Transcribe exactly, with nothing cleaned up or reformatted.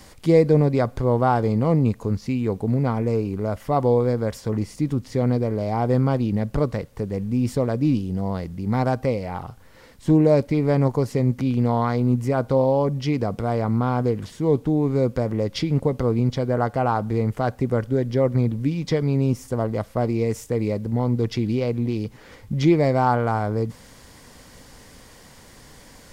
chiedono di approvare in ogni consiglio comunale il favore verso l'istituzione delle aree marine protette dell'isola di Lino e di Maratea. Sul Tirreno Cosentino ha iniziato oggi da Praia a Mare il suo tour per le cinque province della Calabria. Infatti per due giorni il vice ministro agli affari esteri Edmondo Cirielli girerà la regione